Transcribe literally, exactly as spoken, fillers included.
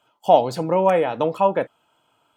ของชำร่วยอ่ะต้องเข้ากับ